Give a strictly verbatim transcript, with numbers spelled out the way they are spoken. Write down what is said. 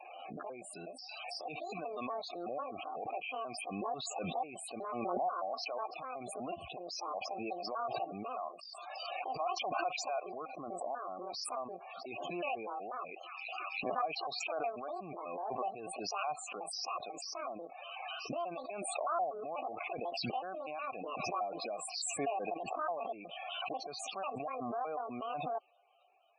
Braces. Even the most mournful perchance the most abased among them all shall at times lift himself to the exalted mounts. If I shall touch that workman's arm with some ethereal light, if I shall spread a rainbow over his disastrous setting sun, then against all mortal critics bear me out in that thou just spirit of equality, which has spread one royal mantle